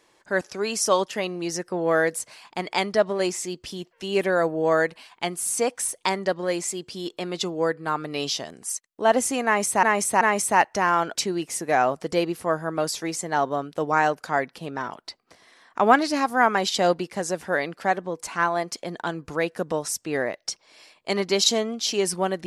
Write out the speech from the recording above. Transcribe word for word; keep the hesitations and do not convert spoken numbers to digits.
her three Soul Train Music Awards, an N double A C P Theater Award, and six N double A C P Image Award nominations. Ledisi and I sat, I sat, I sat down two weeks ago, the day before her most recent album, The Wild Card, came out. I wanted to have her on my show because of her incredible talent and unbreakable spirit. In addition, she is one of the